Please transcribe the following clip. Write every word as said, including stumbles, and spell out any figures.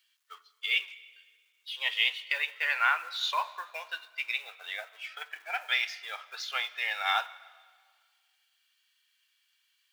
jogos game, tinha gente que era internada só por conta do tigrinho, tá ligado? Acho que foi a primeira vez que a pessoa internada